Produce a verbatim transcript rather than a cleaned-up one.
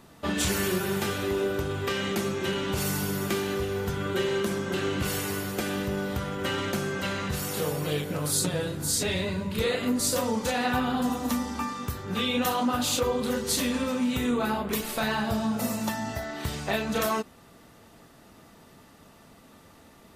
Don't make no sense in getting so down. Lean on my shoulder, to you I'll be found. And darling,